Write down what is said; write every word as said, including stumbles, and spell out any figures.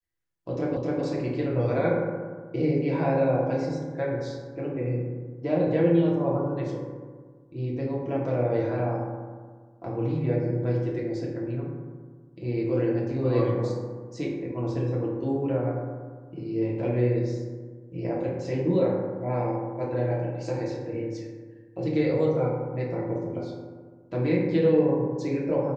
Otra, otra cosa que quiero lograr es viajar a países cercanos. Creo que ya, ya he venido trabajando en eso y tengo un plan para viajar a, a Bolivia, que es un país que tengo cerca mío, eh, con el objetivo de Bolivia. conocer, sí, de conocer esa cultura y eh, tal vez, eh, apre- sin duda, va, va a traer aprendizaje esa experiencia. Así que es otra meta a corto plazo. También quiero seguir trabajando